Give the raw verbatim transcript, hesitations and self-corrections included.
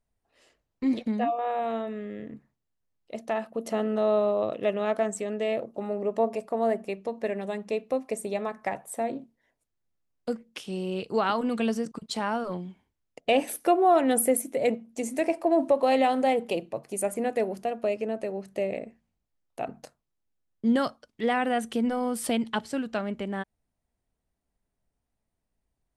Y Ujú. estaba, mm, estaba escuchando la nueva canción de como un grupo que es como de K-pop, pero no tan K-pop, que se llama Katseye. Ok, wow, nunca los he escuchado. Es como, no sé si te- eh, yo siento que es como un poco de la onda del K-pop. Quizás si no te gusta, puede que no te guste tanto. No, la verdad es que no sé absolutamente nada.